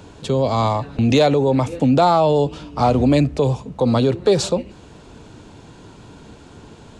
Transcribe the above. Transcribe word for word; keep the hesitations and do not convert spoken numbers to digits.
a un diálogo más fundado, a argumentos con mayor peso.